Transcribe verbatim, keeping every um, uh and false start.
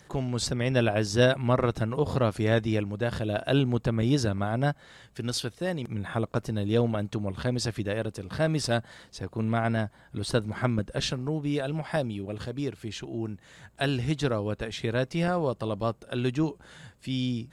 كم مستمعينا الأعزاء مرة أخرى في هذه المداخلة المتميزة معنا في النصف الثاني من حلقتنا اليوم أنتم الخامسة في دائرة الخامسة. سيكون معنا الأستاذ محمد الشرنوبي المحامي والخبير في شؤون الهجرة وتأشيراتها وطلبات اللجوء في